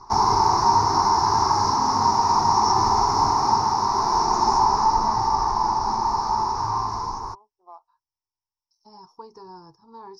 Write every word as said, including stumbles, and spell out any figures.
哎，会的，他们而